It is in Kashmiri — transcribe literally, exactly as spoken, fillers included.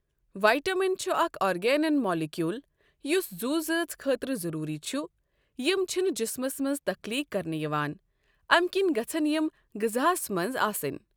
وایٹامِن چھُ اَکھ آرگینِن مالیکیوٗل یُس زُو زٲژ خٲطرٕ ضروٗری چھُ یِم چھِنہٕ جسمَس منٛز تخلیق کرنہٕ یِوان اَمہِ کِنۍ گژھَن یِم غذاہَس منٛز آسٕنۍ۔